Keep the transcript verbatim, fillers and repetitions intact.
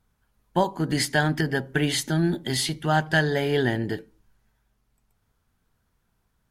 Poco distante da Preston è situata Leyland.